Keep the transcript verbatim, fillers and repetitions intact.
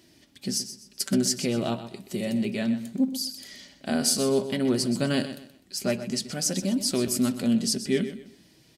because it's gonna scale up at the end again. Whoops. Uh, so anyways, I'm gonna, it's like this, press it again, so it's not gonna disappear.